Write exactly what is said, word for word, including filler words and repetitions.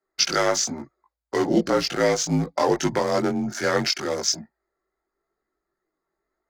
Straßen: Europastraßen, Autobahnen, Fernstraßen.